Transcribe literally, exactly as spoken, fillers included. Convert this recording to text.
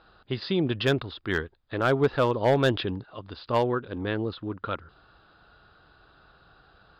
He seemed a gentle spirit, and I withheld all mention of the stalwart and manless woodcutter.